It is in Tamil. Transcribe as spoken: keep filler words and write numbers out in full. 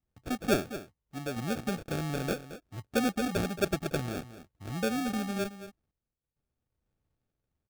இந்த இன்வெஸ்ட்மெண்ட் ஸ்கீம்ல எத்தனை பேர் பெனிஃபிட் பெற்றுட்டாங்க? நம்பவே முடியல.